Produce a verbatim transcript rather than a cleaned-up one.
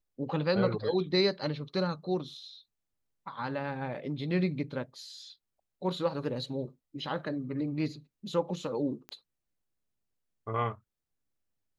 وخلي في حلو علمك ده. العود ديت انا شفت لها كورس على انجينيرنج تراكس، كورس لوحده كده اسمه مش عارف كان بالانجليزي بس هو كورس عقود. اه